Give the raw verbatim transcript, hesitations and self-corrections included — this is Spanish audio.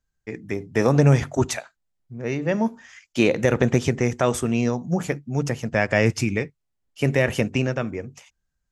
eh, de, de dónde nos escucha. Y ahí vemos que de repente hay gente de Estados Unidos, mucha, mucha gente de acá de Chile, gente de Argentina también.